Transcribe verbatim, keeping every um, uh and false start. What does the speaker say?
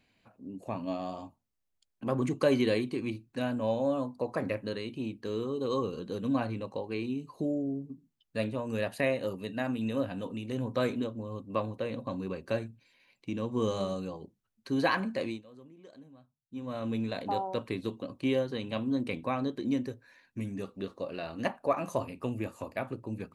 khoảng uh, ba bốn chục cây gì đấy, tại vì à, nó có cảnh đẹp ở đấy. Thì tớ, tớ ở ở nước ngoài thì nó có cái khu dành cho người đạp xe. Ở Việt Nam mình nếu ở Hà Nội thì lên Hồ Tây cũng được, một vòng Hồ Tây nó khoảng mười bảy cây. Thì nó vừa kiểu thư giãn ấy, tại vì nó giống đi lượn thôi mà, nhưng mà mình lại được tập Ờ, thể dục nọ kia, rồi ngắm những cảnh quan rất tự nhiên thôi. Mình được được gọi là ngắt quãng khỏi cái công việc, khỏi cái áp lực công việc.